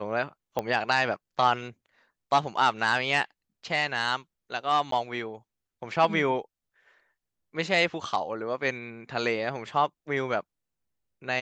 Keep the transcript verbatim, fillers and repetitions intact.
ผมแล้วผมอยากได้แบบตอนตอนผมอาบน้ำอย่างเงี้ย แช่น้ำแล้วก็มองวิว ผมชอบวิว ไม่ใช่ภูเขาหรือว่าเป็นทะเลนะผมชอบวิวแบบใน